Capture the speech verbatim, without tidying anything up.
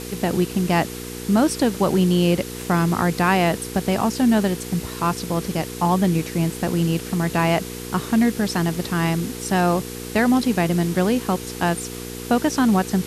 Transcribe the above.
that we can get most of what we need from our diets, but they also know that it's impossible to get all the nutrients that we need from our diet one hundred percent of the time. So their multivitamin really helps us focus on what's important